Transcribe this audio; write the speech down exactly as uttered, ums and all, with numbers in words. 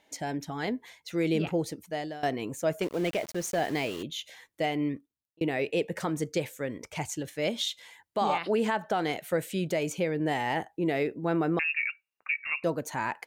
term time. It's really yeah. important for their learning. So I think when they get to a certain age, then, you know, it becomes a different kettle of fish. But yeah. we have done it for a few days here and there, you know, when my mum dog attack,